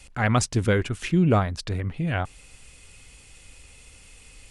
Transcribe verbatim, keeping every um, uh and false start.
I must devote a few lines to him here.